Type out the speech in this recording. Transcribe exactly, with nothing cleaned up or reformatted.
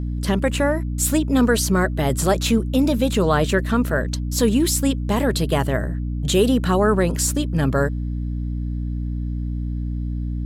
Temperature? Sleep Number smart beds let you individualize your comfort so you sleep better together. J D Power ranks Sleep Number